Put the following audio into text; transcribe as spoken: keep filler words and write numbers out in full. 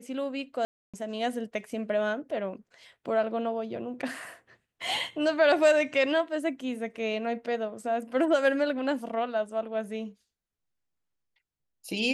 sí lo ubico, mis amigas del Tec siempre van, pero por algo no voy yo nunca. No, pero fue de que no, pues X, de que no hay pedo, o sea, espero saberme algunas rolas o algo así. Sí,